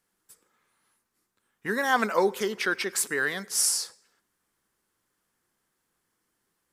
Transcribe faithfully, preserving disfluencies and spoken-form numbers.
You're going to have an okay church experience